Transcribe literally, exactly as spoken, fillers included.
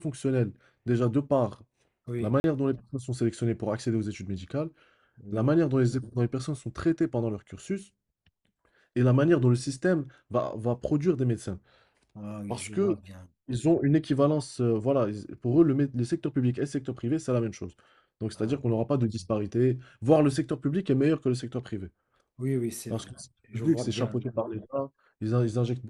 fonctionnel. Déjà, de par la Oui, manière dont les personnes sont sélectionnées pour accéder aux études médicales, la oui, manière dont les, dont les personnes sont traitées pendant leur cursus et la manière dont le système va, va produire des médecins. ah oui, Parce je vois que bien. ils ont une équivalence, euh, voilà, ils- pour eux, le, mé- le secteur public et le secteur privé, c'est la même chose. Donc, Ah c'est-à-dire qu'on oui, n'aura pas de disparité, voire le secteur public est meilleur que le secteur privé. oui, oui, c'est Parce que vrai. le secteur Je public, vois c'est bien. chapeauté par l'État, ils, in- ils injectent